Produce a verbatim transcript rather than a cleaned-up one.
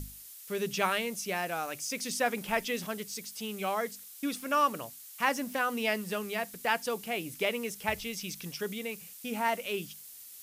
for the Giants. He had uh, like six or seven catches, one hundred sixteen yards. He was phenomenal. Hasn't found the end zone yet, but that's okay. He's getting his catches. He's contributing. He had a